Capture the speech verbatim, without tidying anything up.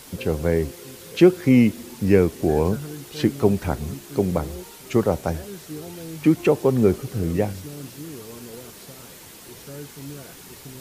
trở về trước khi giờ của sự công thẳng, công bằng. Chúa ra tay. Chúa cho con người có thời gian.